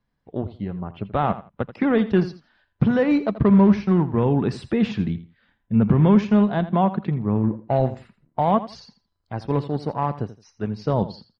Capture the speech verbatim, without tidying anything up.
or hear much about. But curators play a promotional role, especially in the promotional and marketing role of arts, as well as also artists themselves.